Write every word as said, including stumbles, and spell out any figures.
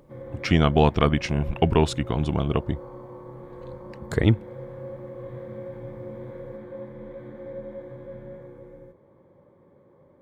Čína bola tradične obrovský konzument ropy. OK.